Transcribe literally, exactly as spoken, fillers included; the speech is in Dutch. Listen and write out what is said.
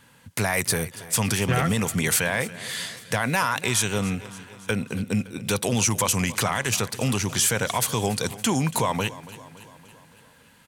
pleiten van dribbelen min of meer vrij. Daarna is er een, een, een, een... Dat onderzoek was nog niet klaar, dus dat onderzoek is verder afgerond. En toen kwam er